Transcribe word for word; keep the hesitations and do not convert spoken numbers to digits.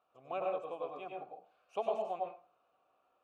muertos todo el tiempo. Somos con